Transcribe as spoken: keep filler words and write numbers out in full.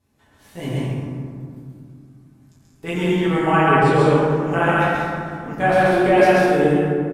They need to be reminded. So when, I, when Pastor Lucas asked me